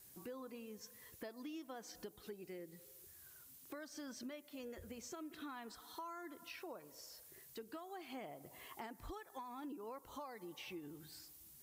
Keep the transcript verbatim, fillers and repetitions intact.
abilities that leave us depleted, versus making the sometimes hard choice to go ahead and put on your party shoes